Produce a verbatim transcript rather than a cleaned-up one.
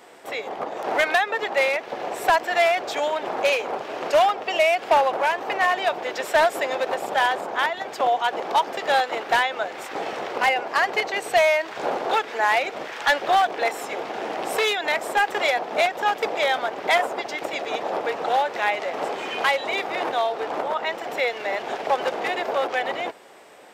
Remember the date, Saturday, June eighth. Don't be late for our grand finale of Digicel Singing with the Stars Island Tour at the Octagon in Diamonds. I am Auntie G saying good night and God bless you. See you next Saturday at eight thirty p m on S V G T V with God Guidance. I leave you now with more entertainment from the beautiful Grenadine